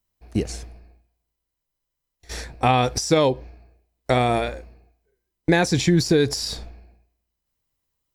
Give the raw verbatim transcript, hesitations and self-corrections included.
Yes. Uh, so, uh, Massachusetts